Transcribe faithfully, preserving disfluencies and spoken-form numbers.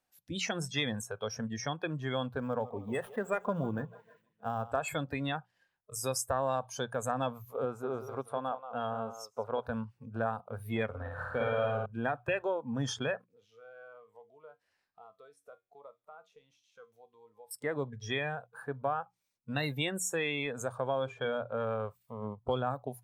W tysiąc dziewięćset osiemdziesiątym dziewiątym roku, jeszcze za komuny, ta świątynia została przekazana, zwrócona z powrotem dla wiernych. Dlatego myślę, że w ogóle to jest akurat ta część obwodu lwowskiego, gdzie chyba najwięcej zachowało się Polaków